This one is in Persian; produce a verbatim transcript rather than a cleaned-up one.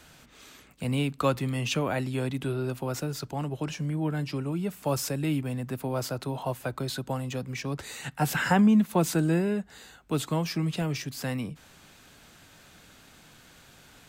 یعنی گادوین منشا و علیاری دو تا دفاع وسط سپاهان رو با خودشون میبردن جلو، یه فاصله ای بین دفاع وسط و هافبک‌های سپاهان ایجاد میشد. از همین فاصله بازیکن‌ها شروع می‌کردن به شوت زنی.